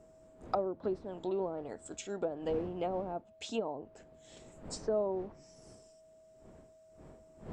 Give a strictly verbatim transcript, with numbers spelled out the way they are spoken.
a replacement blue liner for Trouba, and they now have Pionk. So